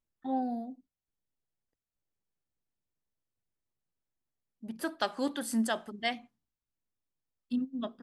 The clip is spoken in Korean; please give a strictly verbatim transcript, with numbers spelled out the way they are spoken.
어, 미쳤다. 그것도 진짜 아픈데? 인분 같아.